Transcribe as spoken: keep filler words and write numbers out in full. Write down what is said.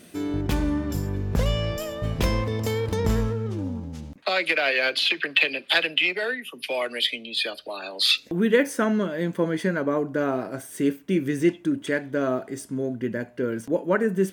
Hi, g'day. Uh, it's Superintendent Adam Dewberry from Fire and Rescue New South Wales. We read some uh, information about the uh, safety visit to check the smoke detectors. What, what is this